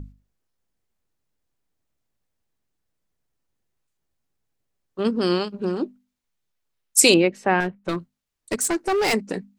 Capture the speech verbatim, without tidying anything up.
Ujú, ujú. Sí, exacto. Exactamente.